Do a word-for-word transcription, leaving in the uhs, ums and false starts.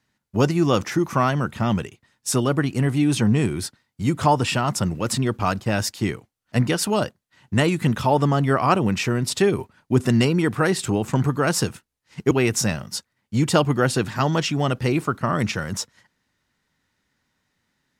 Whether you love true crime or comedy, celebrity interviews or news, you call the shots on what's in your podcast queue. And guess what? Now you can call them on your auto insurance too with the Name Your Price tool from Progressive. The way it sounds, you tell Progressive how much you want to pay for car insurance.